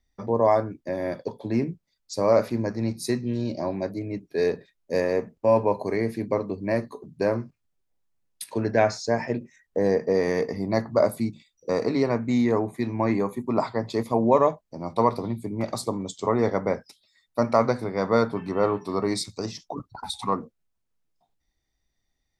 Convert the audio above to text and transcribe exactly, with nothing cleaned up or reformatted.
عبارة عن آه، إقليم، سواء في مدينة سيدني أو مدينة آه، آه، بابا كوريفي برضو هناك قدام. كل ده على الساحل. آه، آه، هناك بقى في آه، الينابيع وفي المية وفي كل حاجة انت شايفها ورا، يعني يعتبر ثمانين في المية أصلا من أستراليا غابات. فأنت عندك الغابات والجبال والتضاريس، هتعيش كل حاجة في أستراليا.